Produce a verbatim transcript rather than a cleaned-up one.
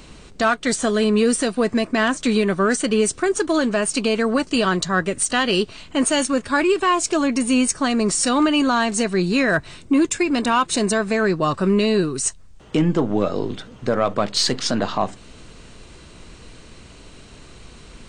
Doctor Salim Yusuf with McMaster University is principal investigator with the On Target study and says with cardiovascular disease claiming so many lives every year, new treatment options are very welcome news. In the world, there are about six and a half